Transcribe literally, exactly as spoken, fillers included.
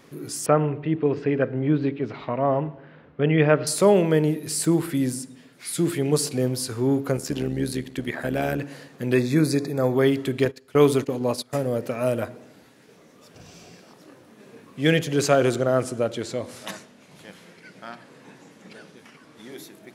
Some people say that music is haram. When you have so many Sufis, Sufi Muslims who consider music to be halal, and they use it in a way to get closer to Allah subhanahu wa ta'ala. You need to decide who's going to answer that yourself.